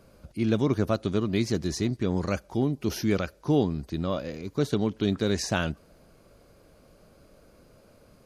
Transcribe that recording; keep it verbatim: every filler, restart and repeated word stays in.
Il lavoro che ha fatto Veronesi, ad esempio, è un racconto sui racconti, no? E questo è molto interessante.